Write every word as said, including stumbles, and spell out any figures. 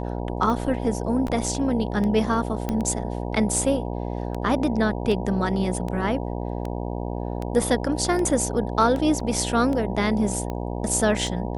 to offer his own testimony on behalf of himself and say, "I did not take the money as a bribe," the circumstances would always be stronger than his assertion